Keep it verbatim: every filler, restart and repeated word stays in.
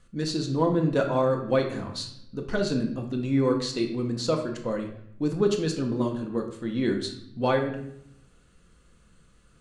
Missus Norman de R. Whitehouse, the president of the New York State Women's Suffrage Party, with which Mister Malone had worked for years, wired,